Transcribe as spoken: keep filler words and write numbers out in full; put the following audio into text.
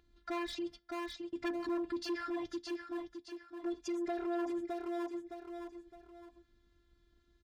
Кашлять, кашлять, и так громко чихать, чихать, чихать. Будьте здоровы, здоровы, здоровы, здоровы.